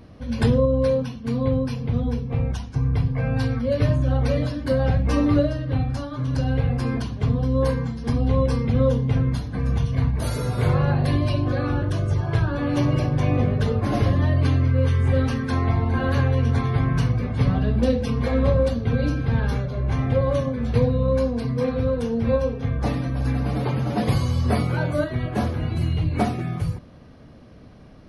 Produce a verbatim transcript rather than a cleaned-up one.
No, no, no. Yes, I've been back, but when I come back, no, no, no. I ain't got the time. Daddy fix some time. Trying to make me go rehab. Go, go, go, go. I wait.